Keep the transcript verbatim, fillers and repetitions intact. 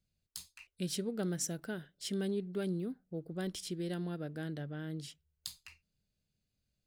Ekibuga Masaka kimanyiddwa nnyo okuba nti kibeeramu Abaganda bangi.